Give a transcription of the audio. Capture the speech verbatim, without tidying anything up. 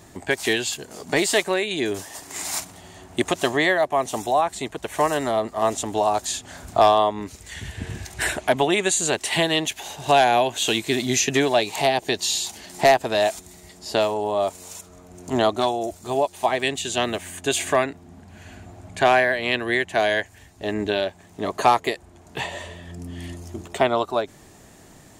pictures. Basically, you you put the rear up on some blocks, and you put the front end on, on some blocks. Um, I believe this is a ten inch plow, so you could you should do like half its half of that. So uh, you know, go go up five inches on the this front tire and rear tire, and uh, you know, cock it. Kind of look like